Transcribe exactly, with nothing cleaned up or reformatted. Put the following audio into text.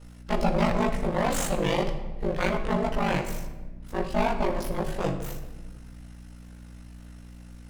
I did not like the voice she made and got up on the glass. For here there was no fence.